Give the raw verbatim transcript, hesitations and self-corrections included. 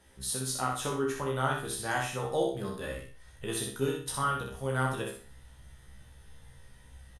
Since October twenty-ninth is National Oatmeal Day, it is a good time to point out that if